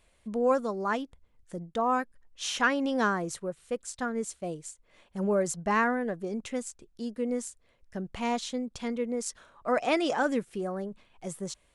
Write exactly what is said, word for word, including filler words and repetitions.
bore the light, the dark, shining eyes were fixed on his face, and were as barren of interest, eagerness, compassion, tenderness, or any other feeling as the